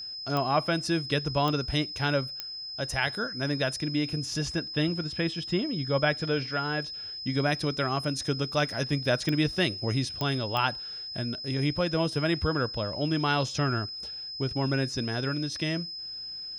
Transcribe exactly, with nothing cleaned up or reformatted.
you know, offensive, get the ball into the paint kind of attacker, and I think that's going to be a consistent thing for this Pacers team. You go back to those drives, you go back to what their offense could look like. I think that's going to be a thing where he's playing a lot, and you know, he played the most of any perimeter player. Only Miles Turner with more minutes than Mathurin in this game.